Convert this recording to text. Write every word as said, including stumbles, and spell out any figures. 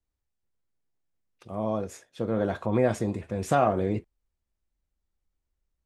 No, es- yo creo que las comidas indispensables, ¿viste?